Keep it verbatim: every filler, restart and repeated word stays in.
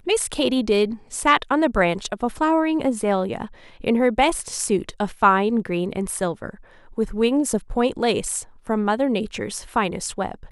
Miss Katydid sat on the branch of a flowering azalea in her best suit of fine green and silver, with wings of point lace from Mother Nature's finest web.